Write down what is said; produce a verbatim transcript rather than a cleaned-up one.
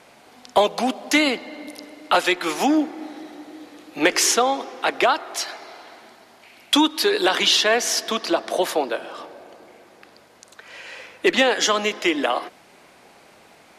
en goûter avec vous, Mexan, Agathe, toute la richesse, toute la profondeur. Eh bien, j'en étais là.